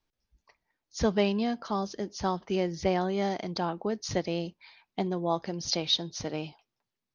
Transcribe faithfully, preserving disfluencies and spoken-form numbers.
Sylvania calls itself the Azalea and Dogwood City and the Welcome Station City.